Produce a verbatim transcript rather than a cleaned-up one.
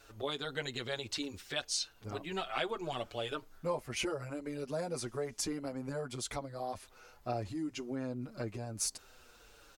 boy, they're going to give any team fits. No. Would you not? I wouldn't want to play them. No, for sure. And I mean, Atlanta's a great team. I mean, they're just coming off a huge win against